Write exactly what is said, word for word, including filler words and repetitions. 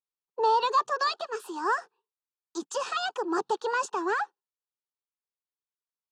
メールが届いてますよ。いち早く持ってきましたわ。